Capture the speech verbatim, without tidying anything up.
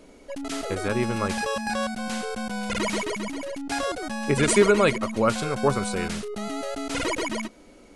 Is that even, like... Is this even, like, a question? Of course I'm saving.